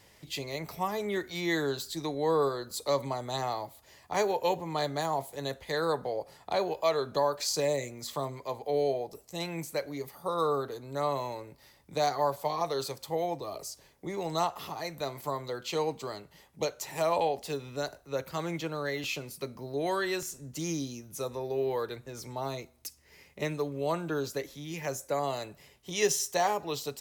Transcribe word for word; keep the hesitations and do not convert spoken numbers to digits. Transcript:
teaching. Incline your ears to the words of my mouth. I will open my mouth in a parable. I will utter dark sayings from of old, things that we have heard and known, that our fathers have told us. We will not hide them from their children, but tell to the, the coming generations the glorious deeds of the Lord and his might, and the wonders that he has done. He established a